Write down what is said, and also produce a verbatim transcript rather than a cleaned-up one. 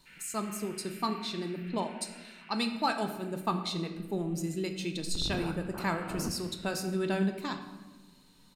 some sort of function in the plot. I mean, quite often the function it performs is literally just to show you that the character is the sort of person who would own a cat.